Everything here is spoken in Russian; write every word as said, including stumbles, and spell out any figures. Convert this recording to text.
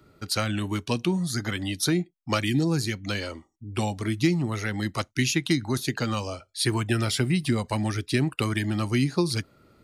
Социальную выплату за границей Марина Лазебная. Добрый день, уважаемые подписчики и гости канала. Сегодня наше видео поможет тем, кто временно выехал за